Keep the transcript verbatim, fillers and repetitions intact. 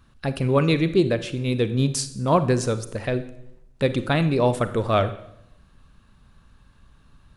I can only repeat that she neither needs nor deserves the help that you kindly offer to her.